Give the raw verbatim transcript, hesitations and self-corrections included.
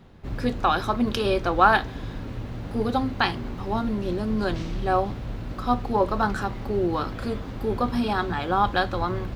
คือต่อให้เขาเป็นเกย์แต่ว่ากูก็ต้องแต่งเพราะว่ามันมีเรื่องเงินแล้วครอบครัวก็บังคับกูอ่ะคือกูก็พยายามหลายรอบแล้วแต่ว่ามัน